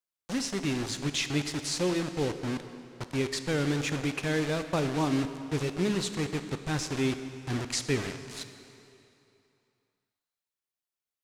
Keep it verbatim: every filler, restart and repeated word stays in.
This it is which makes it so important that the experiment should be carried out by one with administrative capacity and experience.